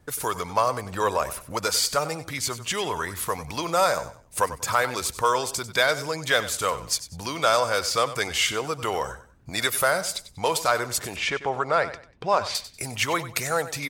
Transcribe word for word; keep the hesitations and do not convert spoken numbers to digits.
For the mom in your life with a stunning piece of jewelry from Blue Nile. From timeless pearls to dazzling gemstones, Blue Nile has something she'll adore. Need it fast? Most items can ship overnight. Plus, enjoy guaranteed